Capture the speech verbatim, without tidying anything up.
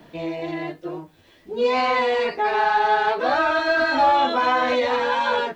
Нету, некого бояться.